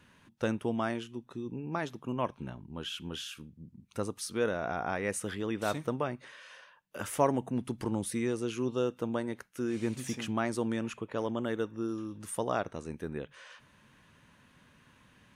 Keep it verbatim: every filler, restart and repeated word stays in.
tanto ou mais do que, mais do que no Norte, não. Mas, mas estás a perceber, há, há essa realidade Sim. também. A forma como tu pronuncias ajuda também a que te identifiques Sim. mais ou menos com aquela maneira de, de falar, estás a entender?